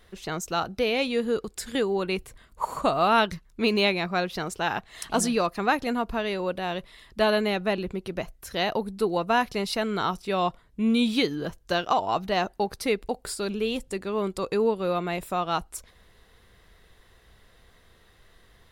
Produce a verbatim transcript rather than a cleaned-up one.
Självkänsla, det är ju hur otroligt skör min egen självkänsla är. Alltså mm. jag kan verkligen ha perioder där den är väldigt mycket bättre och då verkligen känna att jag njuter av det och typ också lite går runt och oroar mig för att